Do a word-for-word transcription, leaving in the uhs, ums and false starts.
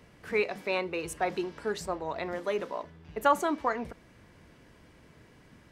create a fan base by being personable and relatable. It's also important for